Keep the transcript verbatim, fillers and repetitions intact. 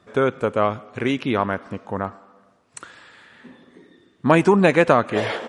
töötada riigiametnikuna. ma ei tunne kedagi,